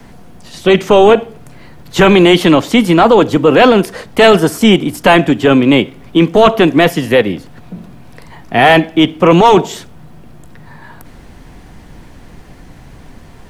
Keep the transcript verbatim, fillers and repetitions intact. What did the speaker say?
Straightforward. Germination of seeds. In other words, gibberellins tells the seed it's time to germinate. Important message that is. And it promotes